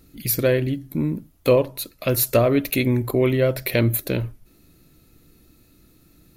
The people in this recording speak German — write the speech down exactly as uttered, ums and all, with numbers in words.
Israeliten dort, als David gegen Goliath kämpfte.